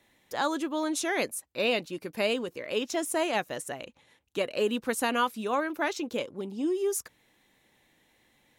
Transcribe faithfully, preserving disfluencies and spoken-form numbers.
eligible insurance, and you can pay with your H S A F S A. Get eighty percent off your impression kit when you use